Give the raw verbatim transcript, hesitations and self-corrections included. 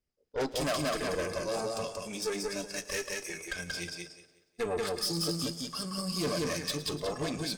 大きな船をドボーンと海沿いになっててっていう感じ。でも普通の一般の家はね、ちょっとボロいんです